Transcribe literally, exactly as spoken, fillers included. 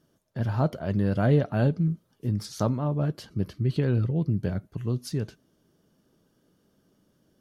Er hat eine Reihe Alben in Zusammenarbeit mit Michael Rodenberg produziert.